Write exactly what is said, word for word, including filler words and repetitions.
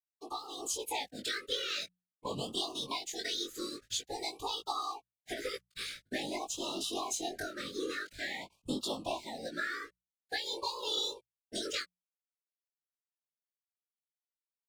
光临七彩服装店，我们店里卖出的衣服是不能退的。呵呵，买药前需要先购买医疗卡，你准备好了吗？欢迎光临，领奖。